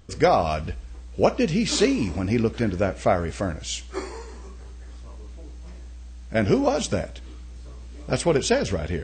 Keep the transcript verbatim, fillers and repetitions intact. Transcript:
God, what did he see when he looked into that fiery furnace? And who was that? That's what it says right here.